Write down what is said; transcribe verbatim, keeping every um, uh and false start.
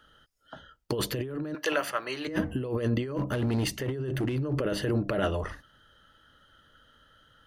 Posteriormente la familia lo vendió al Ministerio de Turismo para hacer un parador.